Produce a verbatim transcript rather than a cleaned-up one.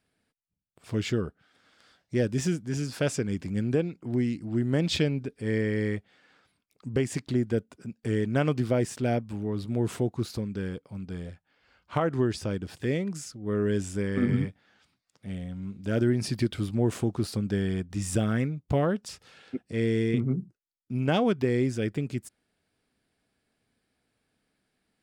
For sure. Yeah, this is this is fascinating. And then we we mentioned uh, basically that uh, Nano Device Lab was more focused on the on the hardware side of things, whereas uh, mm-hmm. um, the other institute was more focused on the design parts. Uh, mm-hmm. Nowadays, I think it's